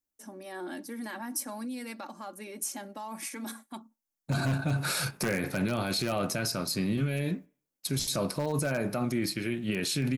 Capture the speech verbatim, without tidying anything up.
层面了，就是哪怕穷你也得保护好自己的钱包，是吗？对，反正还是要加小心，因为就是小偷在当地其实也是利